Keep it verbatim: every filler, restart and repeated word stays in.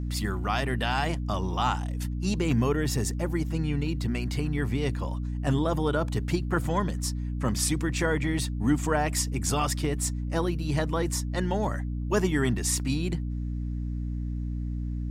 keeps your ride or die alive. eBay Motors has everything you need to maintain your vehicle and level it up to peak performance, from superchargers, roof racks, exhaust kits, L E D headlights, and more. Whether you're into speed